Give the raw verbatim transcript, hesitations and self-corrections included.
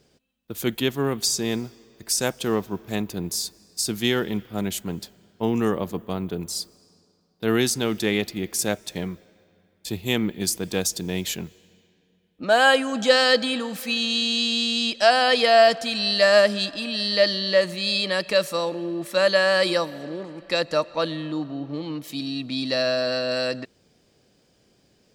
The forgiver of sin, acceptor of repentance, severe in punishment, owner of abundance. There is no deity except Him. To Him is the destination. ما يجادل في آيات الله إلا الذين كفروا فلا يغررك تقلبهم في البلاد.